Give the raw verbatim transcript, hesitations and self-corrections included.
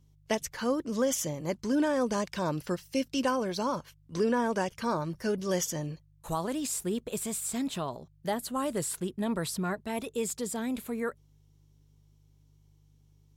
That's code LISTEN at Blue Nile dot com for fifty dollars off. Blue Nile dot com, code LISTEN. Quality sleep is essential. That's why the Sleep Number Smart Bed is designed for your